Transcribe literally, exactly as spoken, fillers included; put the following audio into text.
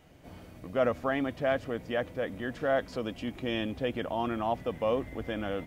We've got a frame attached with Yak Attack gear track so that you can take it on and off the boat within a